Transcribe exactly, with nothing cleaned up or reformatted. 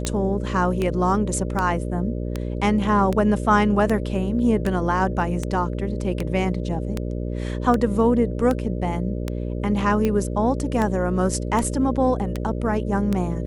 told how he had longed to surprise them, and how, when the fine weather came, he had been allowed by his doctor to take advantage of it, how devoted Brooke had been, and how he was altogether a most estimable and upright young man.